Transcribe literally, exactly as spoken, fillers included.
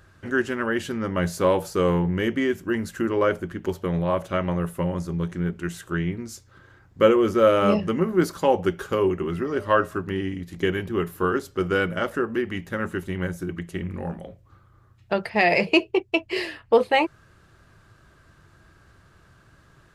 younger generation than myself, so maybe it rings true to life that people spend a lot of time on their phones and looking at their screens. But it was uh, yeah. the movie was called The Code. It was really hard for me to get into at first, but then after maybe ten or fifteen minutes, it became normal. Okay. Well, thank